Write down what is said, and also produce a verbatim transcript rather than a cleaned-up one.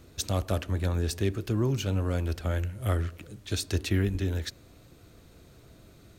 It's not Doctor McGinley Estate, but the roads in and around the town are just deteriorating to an extent.